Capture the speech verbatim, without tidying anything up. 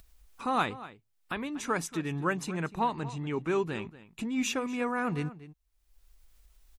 Hi, I'm interested in renting an apartment in your building. Can you show me around in...